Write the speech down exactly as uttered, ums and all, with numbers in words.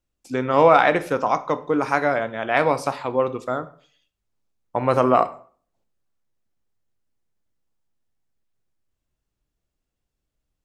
لان هو عارف يتعقب كل حاجه، يعني لعبها صح برضه، فاهم؟ هم طلع.